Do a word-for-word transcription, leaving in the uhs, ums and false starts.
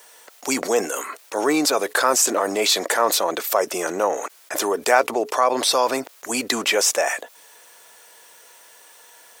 We win them. Marines are the constant our nation counts on to fight the unknown. And through adaptable problem solving, we do just that.